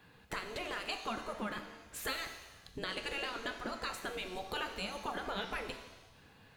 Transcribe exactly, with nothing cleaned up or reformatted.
తండ్రిలాగే కొడుకు కూడా. సార్, నలుగురిలో ఉన్నప్పుడు కాస్త మీ ముక్కులో దేవుకోవడం ఆపండి.